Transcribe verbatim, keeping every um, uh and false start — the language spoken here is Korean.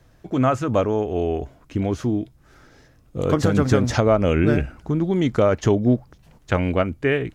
그러고 나서 바로 어, 김오수 어, 전, 전 차관을 네. 그 누굽니까? 조국 장관 때